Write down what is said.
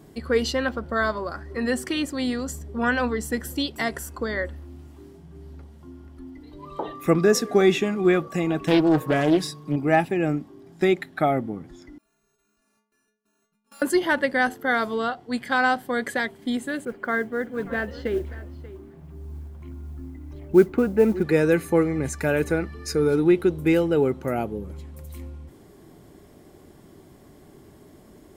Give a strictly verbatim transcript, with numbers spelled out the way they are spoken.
Equation of a parabola. In this case, we used one over sixty x squared. From this equation, we obtain a table of values and graph it on thick cardboard. Once we had the graph parabola, we cut off four exact pieces of cardboard with that shape. We put them together, forming a skeleton so that we could build our parabola.